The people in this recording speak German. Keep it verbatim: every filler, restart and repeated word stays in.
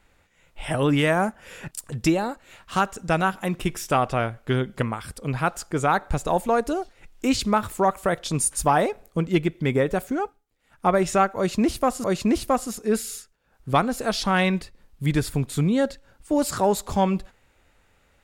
Hell yeah. Der hat danach einen Kickstarter ge- gemacht und hat gesagt, passt auf, Leute, ich mache Frog Fractions zwei und ihr gebt mir Geld dafür, aber ich sag euch nicht, was es, euch nicht, was es ist, wann es erscheint, wie das funktioniert, wo es rauskommt.